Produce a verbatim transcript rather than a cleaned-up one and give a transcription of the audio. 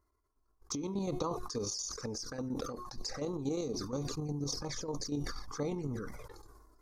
Junior doctors can spend up to ten years working in the specialty training grade.